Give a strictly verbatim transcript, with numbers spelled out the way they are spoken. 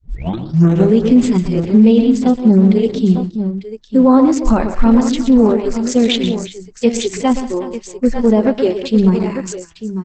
verbally consented and made himself known to the king, who on his part promised to reward his exertions, if successful, with whatever gift he might ask.